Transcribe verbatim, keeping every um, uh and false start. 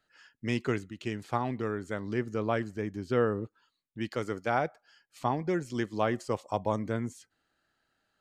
makers became founders and lived the lives they deserve. Because of that, founders live lives of abundance